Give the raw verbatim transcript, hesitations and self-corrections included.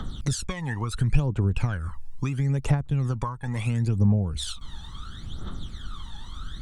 The Spaniard was compelled to retire, leaving the captain of the bark in the hands of the Moors.